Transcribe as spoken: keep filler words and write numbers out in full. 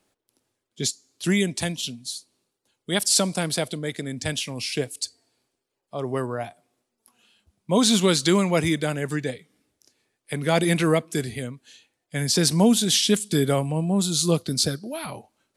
Just three intentions. We have to sometimes have to make an intentional shift out of where we're at. Moses was doing what he had done every day, and God interrupted him. And it says Moses shifted. Um, Moses looked and said, wow,